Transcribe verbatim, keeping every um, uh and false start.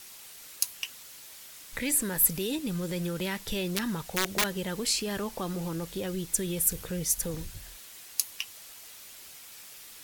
Christmas Day ni muthenya uria Kenya makungwagira guciarwo kwa muhonokia witu Yesu Kristo.